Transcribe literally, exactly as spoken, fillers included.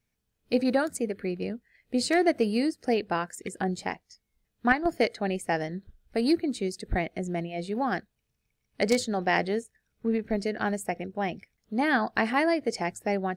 If you don't see the preview, be sure that the Use Plate box is unchecked. Mine will fit twenty-seven, but you can choose to print as many as you want. Additional badges will be printed on a second blank. Now I highlight the text that I want